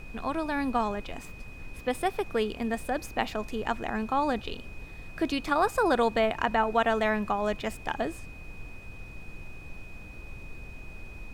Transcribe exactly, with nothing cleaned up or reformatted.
an otolaryngologist, specifically in the subspecialty of laryngology. Could you tell us a little bit about what a laryngologist does?